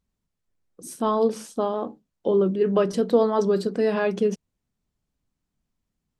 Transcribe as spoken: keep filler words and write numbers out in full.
Salsa olabilir. Bachata olmaz. Bachata'yı herkes